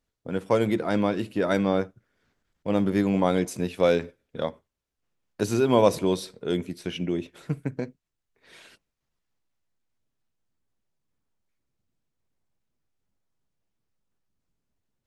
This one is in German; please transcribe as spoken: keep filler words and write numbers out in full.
Meine Freundin geht einmal, ich gehe einmal und an Bewegung mangelt es nicht, weil ja, es ist immer was los irgendwie zwischendurch.